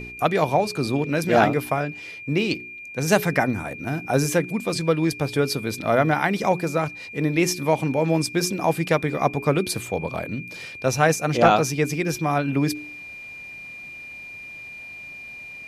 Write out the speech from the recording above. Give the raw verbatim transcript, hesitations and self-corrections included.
Habe ich auch rausgesucht und da ist mir ja. eingefallen, nee, das ist ja Vergangenheit, ne? Also es ist ja gut, was über Louis Pasteur zu wissen. Aber wir haben ja eigentlich auch gesagt, in den nächsten Wochen wollen wir uns ein bisschen auf die Apokalypse vorbereiten. Das heißt, anstatt, ja. dass ich jetzt jedes Mal Louis